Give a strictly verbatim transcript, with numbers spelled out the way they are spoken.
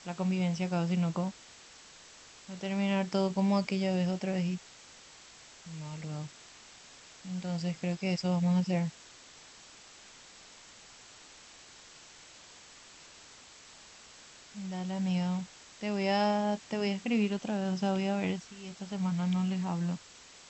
la convivencia acá, sino como va a terminar todo como aquella vez otra vez y no, luego. Entonces creo que eso vamos a hacer. Dale, amigo. Te voy a, te voy a escribir otra vez, o sea, voy a ver si esta semana no les hablo.